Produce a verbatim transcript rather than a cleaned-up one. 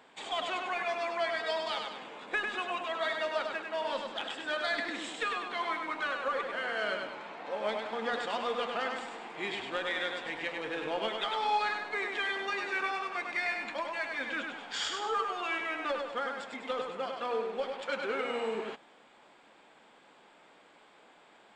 Such a right on the right and the left. Hits him with the right and the left and almost knocks him down. And he's still going with that right hand. Oh, and Cognac's on the defense. He's ready to take it with his elbow. Oh, and B J lays it on him again. Cognac is just shriveling in defense. He does not know what to do.